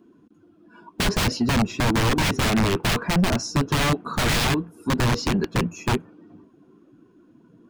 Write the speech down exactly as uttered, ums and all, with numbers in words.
乌塞西镇区为位在美国堪萨斯州克劳福德县的镇区。